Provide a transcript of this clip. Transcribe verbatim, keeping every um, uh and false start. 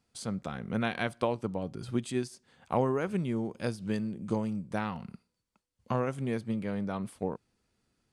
some time, and I, I've talked about this, which is our revenue has been going down. Our revenue has been going down for